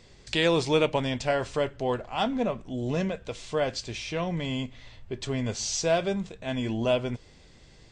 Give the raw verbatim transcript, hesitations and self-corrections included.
Scale is lit up on the entire fretboard. I'm going to limit the frets to show me between the seventh and eleventh.